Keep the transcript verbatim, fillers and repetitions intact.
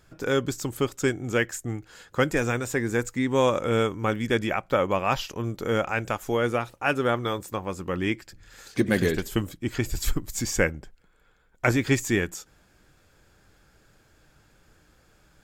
äh, bis zum vierzehnten sechsten Könnte ja sein, dass der Gesetzgeber äh, mal wieder die Abda überrascht und äh, einen Tag vorher sagt, also wir haben da uns noch was überlegt. Gib mir Geld. Jetzt fünf, ihr kriegt jetzt fünfzig Cent. Also ihr kriegt sie jetzt.